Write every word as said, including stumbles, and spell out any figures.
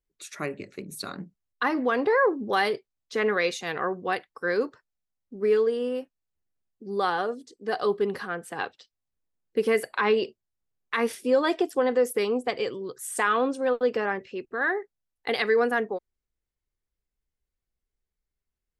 to try to get things done. I wonder what generation or what group really loved the open concept, because I I feel like it's one of those things that it sounds really good on paper and everyone's on board.